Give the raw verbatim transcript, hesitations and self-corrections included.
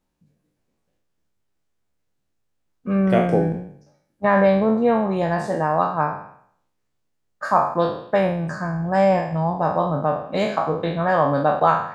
อืครับผมมงานเลี้ยงรุ่นที่โรงเรียนแล้วเสร็จแล้วอะค่ะขับรถเป็นครั้งแรกเนาะแบบว่าเหมือนแบบเอ๊ะขับรถเป็นครั้งแรกหรอเหมือนแบบว่า